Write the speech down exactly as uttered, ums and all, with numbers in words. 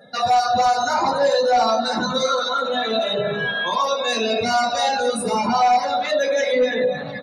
बाबा लहरे दा मेहमान ओ मेरे बाबे नू सहार मिल गई है।